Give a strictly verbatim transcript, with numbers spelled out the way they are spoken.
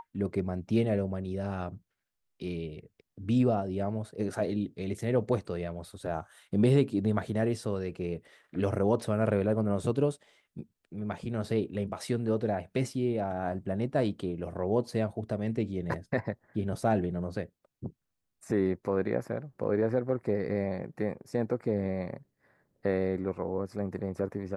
lo que mantiene a la humanidad eh, viva, digamos, eh, o sea, el, el escenario opuesto, digamos, o sea, en vez de, que- de imaginar eso de que los robots se van a rebelar contra nosotros, m- me imagino, no sé, la invasión de otra especie al planeta y que los robots sean justamente quienes, quienes nos salven, o no sé. Sí, podría ser, podría ser porque eh, ti- siento que eh, los robots, la inteligencia artificial